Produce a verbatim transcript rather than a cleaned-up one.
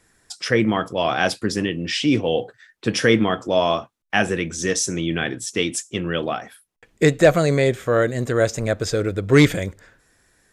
trademark law as presented in She-Hulk to trademark law as it exists in the United States in real life. It definitely made for an interesting episode of The Briefing.